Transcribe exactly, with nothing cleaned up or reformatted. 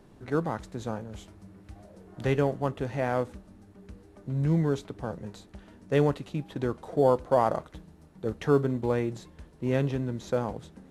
gearbox designers. They don't want to have numerous departments. They want to keep to their core product, their turbine blades, the engine themselves.